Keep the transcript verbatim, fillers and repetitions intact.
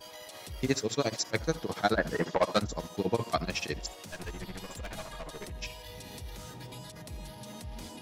He is also expected to highlight the importance of global partnerships and the universal health coverage.